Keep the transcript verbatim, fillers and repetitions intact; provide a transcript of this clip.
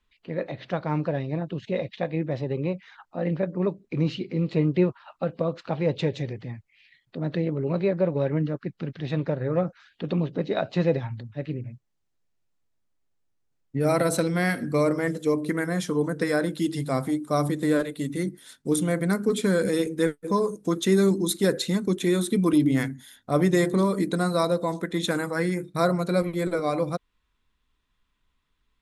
कि अगर एक्स्ट्रा काम कराएंगे ना तो उसके एक्स्ट्रा के भी पैसे देंगे, और इनफैक्ट वो लोग इंसेंटिव और पर्क्स काफी अच्छे अच्छे देते हैं. तो मैं तो ये बोलूंगा कि अगर गवर्नमेंट जॉब की प्रिपरेशन कर रहे हो ना, तो तुम उस पर अच्छे से ध्यान दो, है कि नहीं भाई? यार असल में गवर्नमेंट जॉब की मैंने शुरू में तैयारी की थी, काफी काफी तैयारी की थी। उसमें भी ना कुछ ए, देखो कुछ चीजें उसकी अच्छी हैं, कुछ चीजें उसकी बुरी भी हैं। अभी देख लो इतना ज्यादा कंपटीशन है भाई, हर मतलब ये लगा लो,